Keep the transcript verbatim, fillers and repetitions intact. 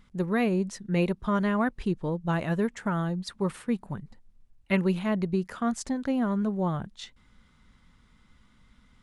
The raids made upon our people by other tribes were frequent, and we had to be constantly on the watch.